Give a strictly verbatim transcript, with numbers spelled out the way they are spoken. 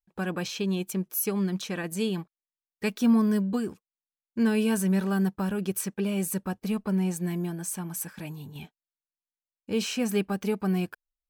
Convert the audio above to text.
порабощение этим тёмным чародеем, каким он и был, но я замерла на пороге, цепляясь за потрёпанные знамёна самосохранения. Исчезли потрёпанные